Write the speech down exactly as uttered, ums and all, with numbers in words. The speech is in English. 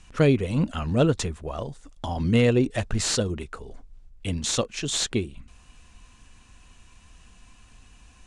Trading and relative wealth are merely episodical in such a scheme.